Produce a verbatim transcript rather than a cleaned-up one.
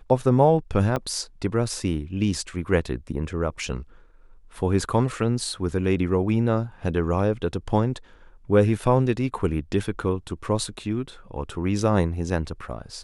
Of them all, perhaps, De Bracy least regretted the interruption, for his conference with the Lady Rowena had arrived at a point where he found it equally difficult to prosecute or to resign his enterprise.